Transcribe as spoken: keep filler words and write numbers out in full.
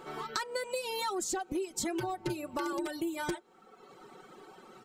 अन्ननी औषधी छे मोटी बावलिया।